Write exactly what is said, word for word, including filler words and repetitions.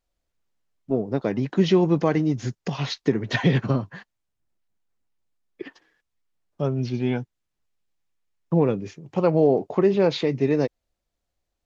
もうなんか陸上部ばりにずっと走ってるみたいな感じでや、そうなんですよ。ただもう、これじゃあ試合出れない。